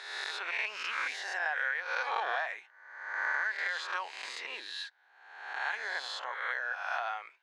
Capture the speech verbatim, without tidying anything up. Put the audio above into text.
So the pain decreases in that area, but go away. Wear and tear still continues. Now you're going to start wear, um,